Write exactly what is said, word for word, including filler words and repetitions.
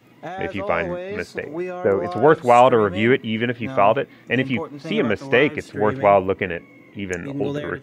As if you find always, mistakes. So it's worthwhile to review it even if you no, filed it. And if you see a mistake, it's worthwhile looking at even older